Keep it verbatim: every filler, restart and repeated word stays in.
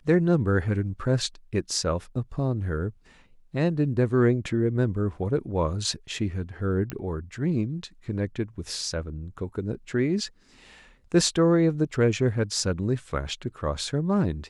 Their number had impressed itself upon her, and endeavoring to remember what it was she had heard or dreamed connected with seven coconut trees, the story of the treasure had suddenly flashed across her mind.